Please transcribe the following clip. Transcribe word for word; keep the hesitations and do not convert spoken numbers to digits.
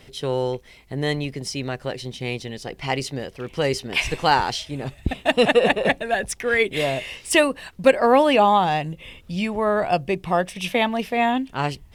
Mitchell, and then you can see my collection change, and it's like Patti Smith, The Replacements, The Clash, you know. That's great. Yeah. So, but early on, you were a big Partridge Family fan? I